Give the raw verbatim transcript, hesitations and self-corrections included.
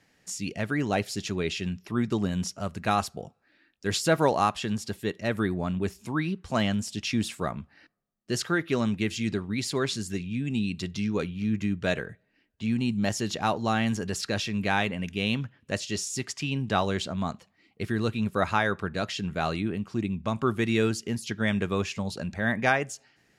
see every life situation through the lens of the gospel. There's several options to fit everyone with three plans to choose from. This curriculum gives you the resources that you need to do what you do better. Do you need message outlines, a discussion guide, and a game? That's just sixteen dollars a month. If you're looking for a higher production value, including bumper videos, Instagram devotionals, and parent guides,